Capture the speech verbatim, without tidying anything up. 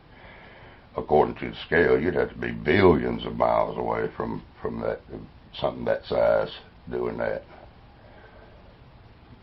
according to the scale, you'd have to be billions of miles away from, from that something that size doing that.